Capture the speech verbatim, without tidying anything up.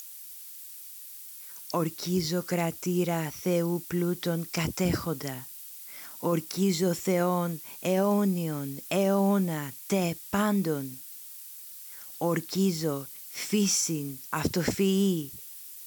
Ορκίζω κρατήρα Θεού πλούτων κατέχοντα, ορκίζω Θεών αιώνιον αιώνα τε πάντων, ορκίζω φύσιν αυτοφυή